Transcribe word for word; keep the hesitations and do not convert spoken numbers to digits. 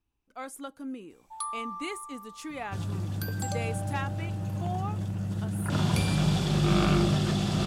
Ursula Camille, and this is the Triage Room. Today's topic, for a